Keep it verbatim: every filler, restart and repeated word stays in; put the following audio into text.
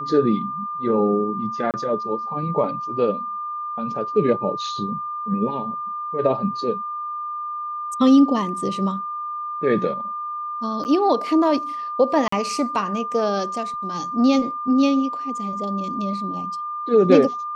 这里有一家叫做苍蝇馆子的饭菜特别好吃，很辣，味道很正。苍蝇馆子是吗？对的。哦，因为我看到，我本来是把那个叫什么捏捏一筷子，还是叫捏捏什么来着？对对对，